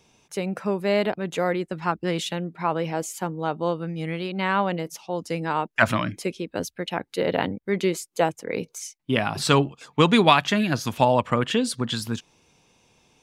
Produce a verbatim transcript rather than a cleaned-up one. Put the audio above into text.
in COVID, majority of the population probably has some level of immunity now, and it's holding up Definitely. to keep us protected and reduce death rates. Yeah. So we'll be watching as the fall approaches, which is the